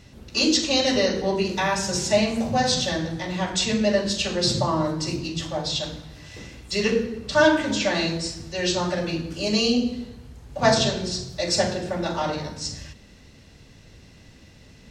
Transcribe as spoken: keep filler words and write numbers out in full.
Each candidate will be asked the same question and have two minutes to respond to each question. Due to time constraints, there's not going to be any questions accepted from the audience.